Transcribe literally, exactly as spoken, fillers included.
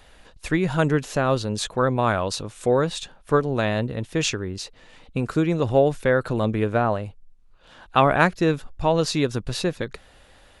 three hundred thousand square miles of forest, fertile land, and fisheries, including the whole fair Columbia Valley. Our active policy of the Pacific